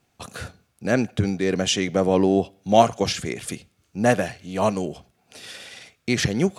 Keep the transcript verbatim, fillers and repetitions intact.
nem tündérmesékbe való markos férfi. Neve Janó. És egy